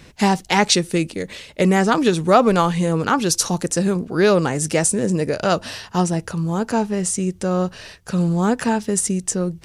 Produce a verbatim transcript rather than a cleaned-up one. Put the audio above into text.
half action figure. And as I'm just rubbing on him and I'm just talking to him real nice, gassing this nigga up, I was like, come on, cafecito, come on, cafecito,